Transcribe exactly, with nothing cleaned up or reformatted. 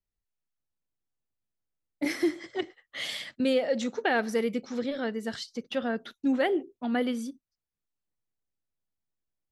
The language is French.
Mais euh, du coup, bah, vous allez découvrir euh, des architectures euh, toutes nouvelles en Malaisie.